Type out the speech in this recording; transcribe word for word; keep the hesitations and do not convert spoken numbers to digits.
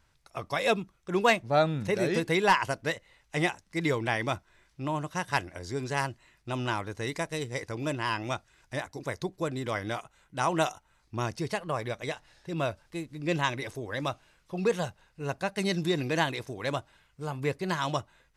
ở cõi âm, có đúng không anh? Vâng. Thế đấy. Thì tôi thấy lạ thật đấy anh ạ. Cái điều này mà nó nó khác hẳn ở dương gian. Năm nào tôi thấy các cái hệ thống ngân hàng mà anh ạ cũng phải thúc quân đi đòi nợ, đáo nợ mà chưa chắc đòi được anh ạ. Thế mà cái, cái ngân hàng địa phủ đấy mà không biết là là các cái nhân viên ở ngân hàng địa phủ đấy mà làm việc cái nào mà